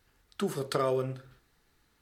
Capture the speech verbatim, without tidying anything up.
toevertrouwen